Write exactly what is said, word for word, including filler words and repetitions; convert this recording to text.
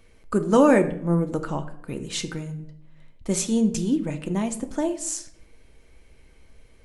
"Good Lord," murmured Lecoq, greatly chagrined. "Does he indeed recognize the place?"